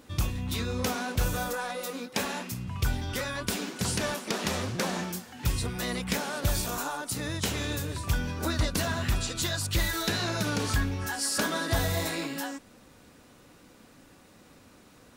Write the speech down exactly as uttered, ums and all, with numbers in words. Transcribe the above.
You are the variety pack, guaranteed to snap your head back. So many colors, so hard to choose. With your touch, you just can't lose. Summer day.